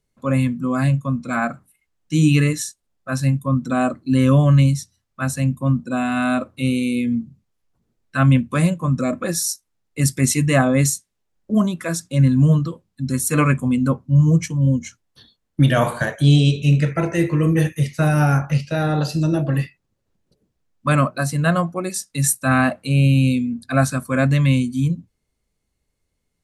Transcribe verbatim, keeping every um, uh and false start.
Por ejemplo, vas a encontrar tigres, vas a encontrar leones, vas a encontrar, eh, también puedes encontrar pues especies de aves únicas en el mundo. Entonces te lo recomiendo mucho, mucho. Mira, Oscar, ¿y en qué parte de Colombia está, está la hacienda Nápoles? Bueno, la Hacienda Nápoles está eh, a las afueras de Medellín.